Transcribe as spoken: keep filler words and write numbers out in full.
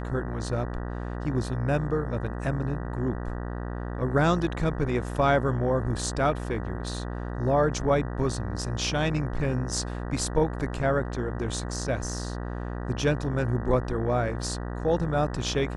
curtain was up, he was a member of an eminent group, a rounded company of five or more whose stout figures, large white bosoms, and shining pins bespoke the character of their success. The gentlemen who brought their wives called him out to shake